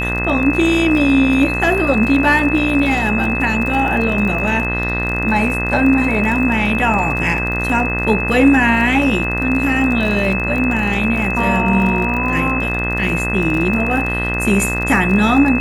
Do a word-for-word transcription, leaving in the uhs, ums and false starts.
ของพี่มีถ้าส่วนที่บ้านพี่เนี่ยบางครั้งก็อารมณ์แบบว่าไม้ต้นมะเร็นะไม้ดอกอ่ะชอบปลูกกล้วยไม้ค่อนข้างเลยกล้วยไม้เนี่ยจะมีหลายต้นหลายสีเพราะว่าสีสันเนาะมัน